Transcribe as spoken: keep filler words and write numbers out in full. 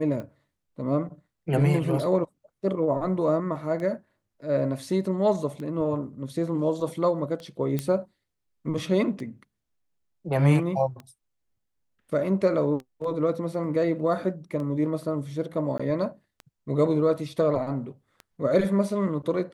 منها. تمام. لان جميل. في الاول وفي الاخر هو عنده اهم حاجه آه، نفسيه الموظف، لانه نفسيه الموظف لو ما كانتش كويسه مش هينتج. جميل فاهمني؟ خالص. فانت لو هو دلوقتي مثلا جايب واحد كان مدير مثلا في شركه معينه، وجابه دلوقتي يشتغل عنده، وعرف مثلا ان طريقه